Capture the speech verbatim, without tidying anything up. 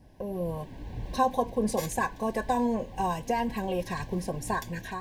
เออเข้าพบคุณสมศักดิ์ก็จะต้องเอ่อแจ้งทางเลขาคุณสมศักดิ์นะคะ